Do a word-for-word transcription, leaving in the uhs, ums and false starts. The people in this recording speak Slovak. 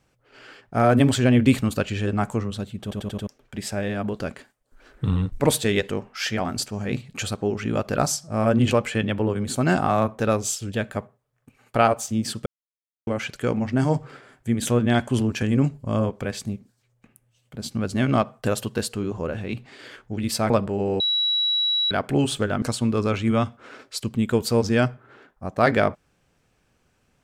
A nemusíš ani vdýchnuť, stačí, že na kožu sa ti to, to, to, to prisaje alebo tak. Mm. Proste je to šialenstvo, hej, čo sa používa teraz. A nič lepšie nebolo vymyslené a teraz vďaka práci super a všetkého možného vymysleli nejakú zlúčeninu, presný, presnú vec neviem, no a teraz to testujú hore, hej. Uvidí sa, lebo veľa plus, veľa kasunda zažíva stupníkov Celzia a tak a